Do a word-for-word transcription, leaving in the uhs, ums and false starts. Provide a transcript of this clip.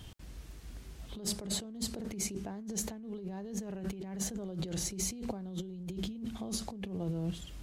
Les persones participants estan obligades a retirar-se de l'exercici quan els ho indiquin els controladors.